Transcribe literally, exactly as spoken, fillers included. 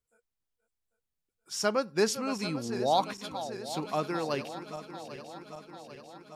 some of this movie walked so other like